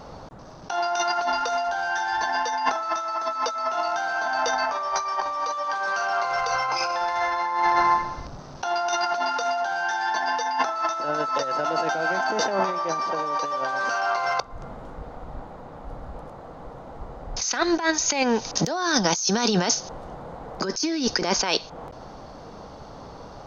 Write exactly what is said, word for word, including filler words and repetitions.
さんばん線ドアが閉まります。ご注意ください。